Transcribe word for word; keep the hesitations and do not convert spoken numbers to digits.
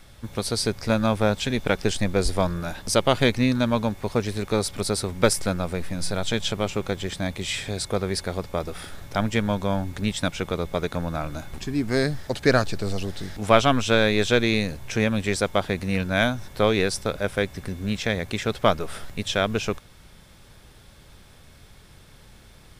Procesy tlenowe, czyli praktycznie bezwonne. Zapachy gnilne mogą pochodzić tylko z procesów beztlenowych, więc raczej trzeba szukać gdzieś na jakichś składowiskach odpadów. Tam, gdzie mogą gnić na przykład odpady komunalne. Czyli wy odpieracie te zarzuty? Uważam, że jeżeli czujemy gdzieś zapachy gnilne, to jest to efekt gnicia jakichś odpadów i trzeba by szukać